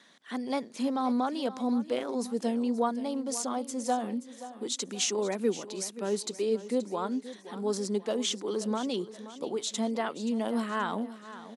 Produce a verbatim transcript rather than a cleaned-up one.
and lent him our money upon bills with only one name besides his own, which to be sure everybody supposed to be a good one, and was as negotiable as money, but which turned out you know how.